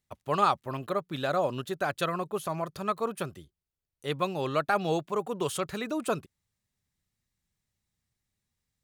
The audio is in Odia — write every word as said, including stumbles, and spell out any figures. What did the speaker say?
ଆପଣ ଆପଣଙ୍କର ପିଲାର ଅନୁଚିତ ଆଚରଣକୁ ସମର୍ଥନ କରୁଚନ୍ତି ଏବଂ ଓଲଟା ମୋ ଉପରକୁ ଦୋଷ ଠେଲି ଦଉଚନ୍ତି।